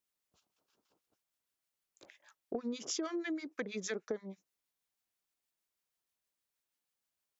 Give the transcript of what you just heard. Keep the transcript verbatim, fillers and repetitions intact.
унесенными призраками